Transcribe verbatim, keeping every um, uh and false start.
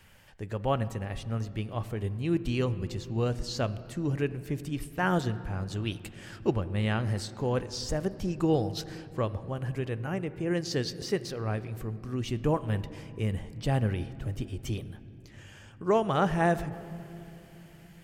The Gabon international is being offered a new deal which is worth some two hundred fifty thousand pounds a week. Aubameyang has scored seventy goals from one hundred nine appearances since arriving from Borussia Dortmund in January twenty eighteen. Roma have